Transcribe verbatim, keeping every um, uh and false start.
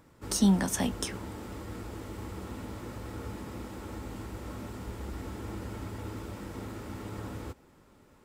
金が最強。